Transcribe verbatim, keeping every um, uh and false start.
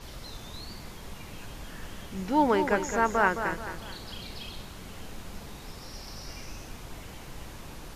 Думай, как собака.